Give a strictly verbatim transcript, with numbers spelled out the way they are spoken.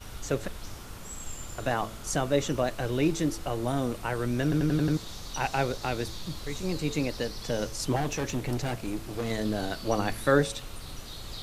So about salvation by allegiance alone, I remember I, I, I was preaching and teaching at the to small church in Kentucky when uh, when I first